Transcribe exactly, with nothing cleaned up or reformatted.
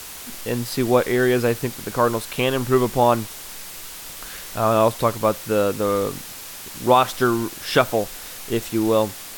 and see what areas I think that the Cardinals can improve upon. Uh, I'll also talk about the, the roster shuffle, if you will.